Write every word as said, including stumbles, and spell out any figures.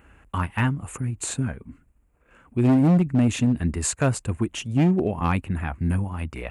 I am afraid so, with an indignation and disgust of which you or I can have no idea.